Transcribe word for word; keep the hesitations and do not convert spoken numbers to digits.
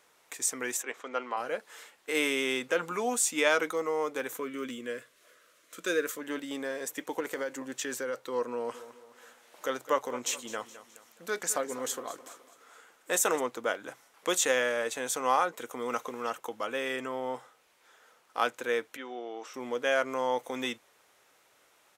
che sembra di stare in fondo al mare, e dal blu si ergono delle foglioline, tutte delle foglioline, tipo quelle che aveva Giulio Cesare attorno, quella tipo la coroncina, tutte che salgono verso l'alto, e sono molto belle. Poi ce ne sono altre, come una con un arcobaleno, altre più sul moderno, con dei